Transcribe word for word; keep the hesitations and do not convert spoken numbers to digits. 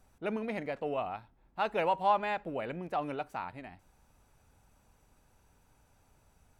แล้วมึงไม่เห็นแก่ตัวเหรอถ้าเกิดว่าพ่อแม่ป่วยแล้วมึงจะเอาเงินรักษาที่ไหน